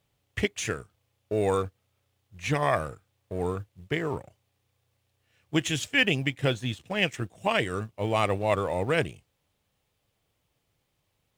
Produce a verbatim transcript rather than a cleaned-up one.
picture or jar or barrel, which is fitting because these plants require a lot of water already.